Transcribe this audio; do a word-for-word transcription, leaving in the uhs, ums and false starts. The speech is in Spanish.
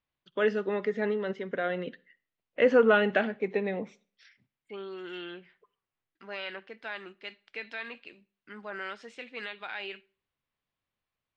Por eso como que se animan siempre a venir. Esa es la ventaja que tenemos. Sí. Bueno, que Tuani, que, que Tuani, que, bueno, no sé si al final va a ir